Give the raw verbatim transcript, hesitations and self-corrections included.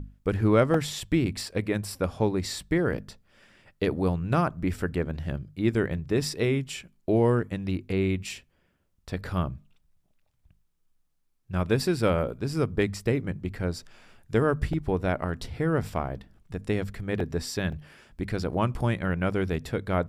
But whoever speaks against the Holy Spirit, it will not be forgiven him, either in this age or in the age to come. Now, this is a this is a big statement, because there are people that are terrified that they have committed this sin, because at one point or another they took God